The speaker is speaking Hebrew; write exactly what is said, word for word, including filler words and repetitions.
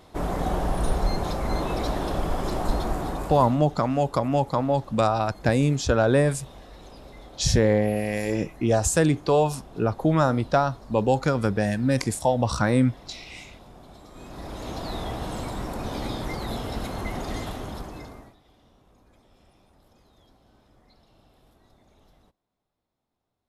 פה עמוק עמוק עמוק עמוק בתאים של הלב, שיעשה לי טוב לקום מהמיטה בבוקר ובאמת לבחור בחיים.